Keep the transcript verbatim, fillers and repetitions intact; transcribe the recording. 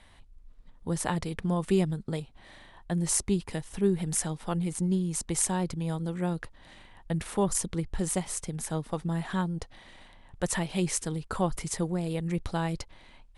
was added more vehemently, and the speaker threw himself on his knees beside me on the rug, and forcibly possessed himself of my hand, but I hastily caught it away and replied,